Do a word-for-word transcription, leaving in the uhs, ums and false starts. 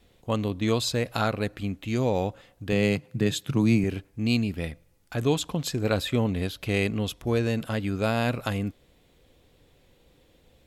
cuando Dios se arrepintió de destruir Nínive. Hay dos consideraciones que nos pueden ayudar a entender